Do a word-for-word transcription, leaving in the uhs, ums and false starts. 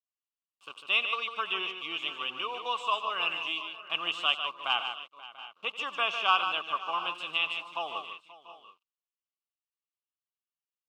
Sustainably produced using renewable solar energy and recycled fabric. Hit your best shot in their performance-enhancing polos.